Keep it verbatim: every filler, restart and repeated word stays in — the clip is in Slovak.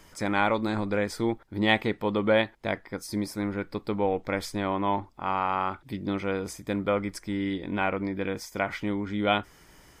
národného dresu v nejakej podobe, tak si myslím, že toto bolo presne ono a vidno, že si ten belgický národný dres strašne užíva.